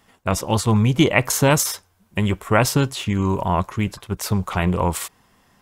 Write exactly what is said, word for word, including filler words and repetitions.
There's also MIDI access. When you press it, you are greeted with some kind of